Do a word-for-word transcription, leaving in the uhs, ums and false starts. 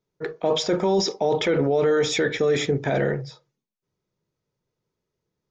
Obstacles altered water circulation patterns.